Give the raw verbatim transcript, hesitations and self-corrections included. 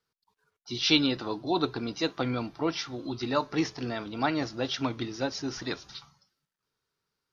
В течение этого года Комитет, помимо прочего, уделял пристальное внимание задаче мобилизации средств.